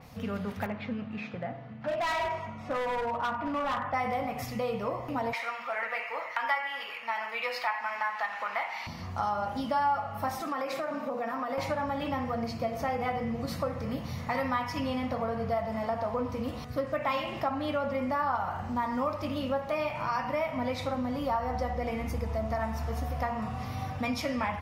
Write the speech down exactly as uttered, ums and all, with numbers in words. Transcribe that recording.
ಇರೋದು collection ಇಷ್ಟಿದೆ. Hey guys, so afternoon ಆಗ್ತಾ ಇದೆ, ನೆಕ್ಸ್ಟ್ ಡೇ ಇದು. ಮಲ್ಲೇಶ್ವರಂ ಹೊರಡಬೇಕು, ಹಾಗಾಗಿ ನಾನು ವಿಡಿಯೋ ಸ್ಟಾರ್ಟ್ ಮಾಡೋಣ ಅಂತ ಅನ್ಕೊಂಡೆ. ಈಗ ಫಸ್ಟ್ ಮಲ್ಲೇಶ್ವರಂ ಹೋಗೋಣ. ಮಲ್ಲೇಶ್ವರಮಲ್ಲಿ ನನಗೆ ಒಂದಿಷ್ಟು ಕೆಲಸ ಇದೆ, ಅದನ್ನು ಮುಗಿಸ್ಕೊಳ್ತೀನಿ. ಅಂದರೆ ಮ್ಯಾಚಿಂಗ್ ಏನೇನು ತೊಗೊಳೋದಿದೆ ಅದನ್ನೆಲ್ಲ ತೊಗೊಳ್ತೀನಿ. ಸ್ವಲ್ಪ ಟೈಮ್ ಕಮ್ಮಿ ಇರೋದ್ರಿಂದ ನಾನು ನೋಡ್ತೀನಿ ಇವತ್ತೇ ಆದರೆ ಮಲ್ಲೇಶ್ವರಮಲ್ಲಿ ಯಾವ್ಯಾವ ಜಾಗದಲ್ಲಿ ಏನೇನು ಸಿಗುತ್ತೆ ಅಂತ ನಾನು ಸ್ಪೆಸಿಫಿಕ್ ಆಗಿ ಮೆನ್ಷನ್ ಮಾಡ್ತೀನಿ.